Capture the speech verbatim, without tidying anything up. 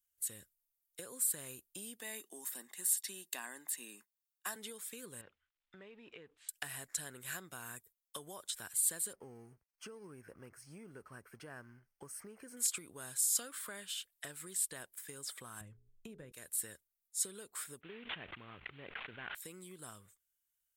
it. It'll say eBay Authenticity Guarantee. And you'll feel it. Maybe it's a head-turning handbag, a watch that says it all, jewelry that makes you look like the gem, or sneakers and streetwear so fresh, every step feels fly. eBay gets it. So look for the blue check mark next to that thing you love.